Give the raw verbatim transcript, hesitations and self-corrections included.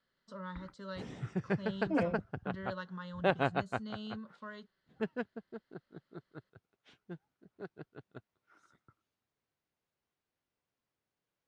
or I had to like claim some under like my own business name for it.